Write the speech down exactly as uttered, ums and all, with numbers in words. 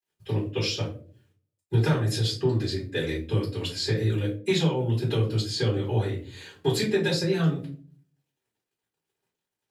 tullut tuossa, no tämä on itse asiassa tunti sitten, eli toivottavasti se ei ole iso ollut ja toivottavasti se on jo ohi. Mutta sitten tässä ihan